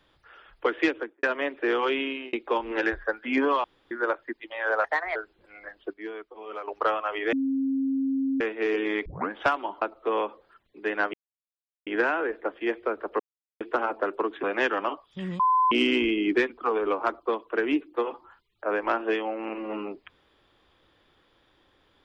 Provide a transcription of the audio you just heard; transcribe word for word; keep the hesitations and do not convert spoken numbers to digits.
Pues sí, efectivamente, hoy con el encendido a partir de las siete y media de la tarde, el, el encendido de todo el alumbrado navideño, eh, comenzamos actos de Navidad, de esta fiesta, de estas fiestas hasta el próximo de enero, ¿no? Uh-huh. Y dentro de los actos previstos, además de un